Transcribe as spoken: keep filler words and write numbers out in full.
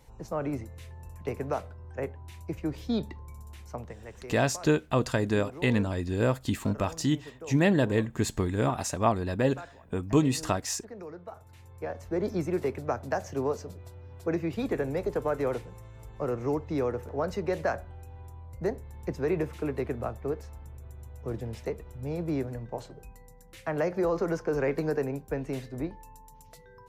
it's not easy to take it back, right? If you heat something like say, Cast, Outrider et Landrider qui font partie du même label que Spoiler, à savoir le label euh, Bonus Tracks. You can roll it back. Yeah, it's very easy to take it back. That's reversible. But if you heat it and make a chapati out of it or a roti out of it, once you get that, then it's very difficult to take it back to its original state, maybe even impossible. And like we also discussed, writing with an ink pen seems to be